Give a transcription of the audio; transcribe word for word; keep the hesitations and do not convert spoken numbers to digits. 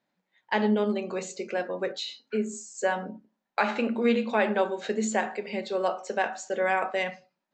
and a non-linguistic level, which is, um, I think, really quite novel for this app compared to a lot of apps that are out there.